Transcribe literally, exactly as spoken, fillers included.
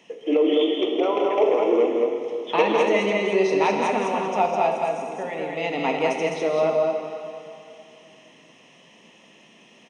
I understand your position. I just kind of want to talk to us about the current event and my guests that show up.